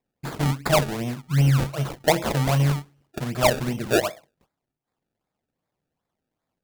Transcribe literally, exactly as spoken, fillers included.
recovery means a spike of money to be gradually developed.